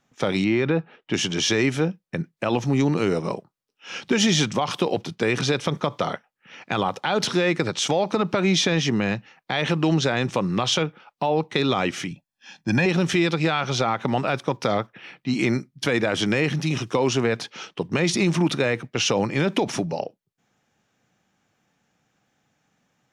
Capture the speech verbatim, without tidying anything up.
varieerde tussen de zeven en elf miljoen euro. Dus is het wachten op de tegenzet van Qatar. En laat uitgerekend het zwalkende Paris Saint-Germain eigendom zijn van Nasser Al-Khelaifi, de negenenveertigjarige zakenman uit Qatar die in tweeduizend negentien gekozen werd tot meest invloedrijke persoon in het topvoetbal.